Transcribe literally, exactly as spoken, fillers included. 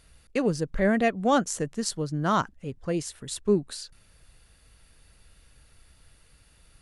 It was apparent at once that this was not a place for spooks.